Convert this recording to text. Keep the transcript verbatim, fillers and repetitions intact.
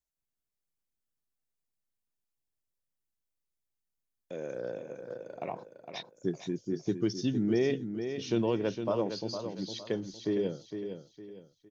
Euh, alors, alors c'est c'est- c'est- c'est possible, mais, mais je ne regrette pas dans le sens où je me suis quand même fait, euh,